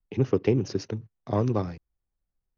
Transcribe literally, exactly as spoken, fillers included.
infotainment system online.